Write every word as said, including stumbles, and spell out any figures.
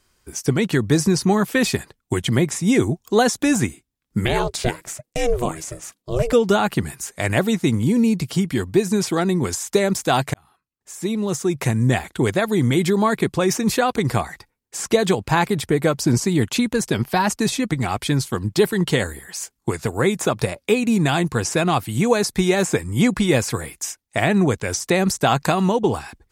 is to make your business more efficient, which makes you less busy. Mail checks, invoices, legal documents, and everything you need to keep your business running with Stamps dot com. Seamlessly connect with every major marketplace and shopping cart. Schedule package pickups and see your cheapest and fastest shipping options from different carriers, with rates up to eighty-nine percent off U S P S and U P S rates. And with the Stamps dot com mobile app,